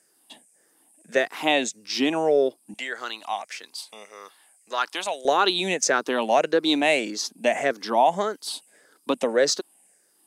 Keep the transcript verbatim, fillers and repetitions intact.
that has general deer hunting options. Mm-hmm. Like, there's a lot of units out there, a lot of W M As that have draw hunts, but the rest of